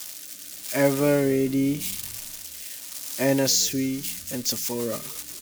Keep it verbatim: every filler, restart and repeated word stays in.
Ever Ready, Anna Sui, and Sephora.